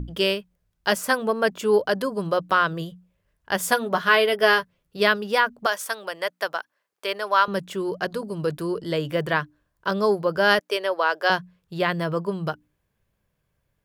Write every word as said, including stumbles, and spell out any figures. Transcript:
ꯒꯦ ꯑꯁꯪꯕ ꯃꯆꯨ ꯑꯗꯨꯒꯨꯝꯕ ꯄꯥꯝꯃꯤ, ꯑꯁꯪꯕ ꯍꯥꯏꯔꯒ ꯌꯥꯝ ꯌꯥꯛꯄ ꯑꯁꯪꯕ ꯅꯠꯇꯕ ꯇꯦꯟꯅꯋꯥ ꯃꯆꯨ ꯑꯗꯨꯒꯨꯝꯕꯗꯨ ꯂꯩꯒꯗ꯭ꯔꯥ? ꯑꯉꯧꯕꯒ ꯇꯦꯟꯅꯋꯥꯒ ꯌꯥꯟꯅꯕꯒꯨꯝꯕ꯫